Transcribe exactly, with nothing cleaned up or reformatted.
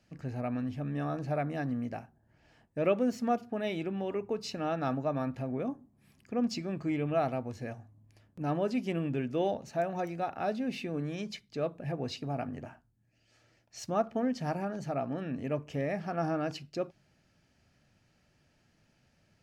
그 사람은 현명한 사람이 아닙니다. 여러분 스마트폰에 이름 모를 꽃이나 나무가 많다고요? 그럼 지금 그 이름을 알아보세요. 나머지 기능들도 사용하기가 아주 쉬우니 직접 해보시기 바랍니다. 스마트폰을 잘하는 사람은 이렇게 하나하나 직접